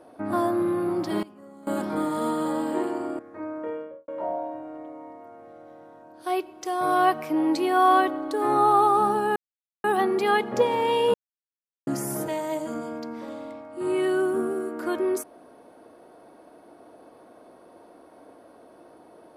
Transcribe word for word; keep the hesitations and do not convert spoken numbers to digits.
under your heart. I darkened your door and your day. You said you couldn't.